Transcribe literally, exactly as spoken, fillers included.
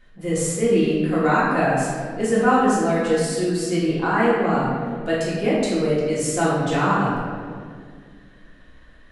This city, Caracas, is about as large as Sioux City, Iowa, but to get to it is some job.